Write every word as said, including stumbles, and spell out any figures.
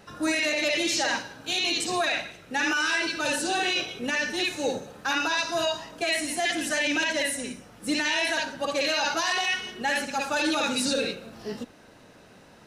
kuirekebisha ili tuwe na mahali pazuri nadhifu ambapo kesi zetu za emergency zinaweza kupokelewa pale na zikafanywa vizuri.